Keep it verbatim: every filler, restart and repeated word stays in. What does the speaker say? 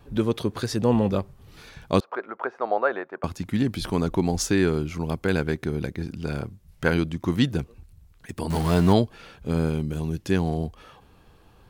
de votre précédent mandat ? Alors, le précédent mandat, il a été particulier puisqu'on a commencé, je vous le rappelle, avec la, la période du Covid. Et pendant un an, euh, ben, on était en,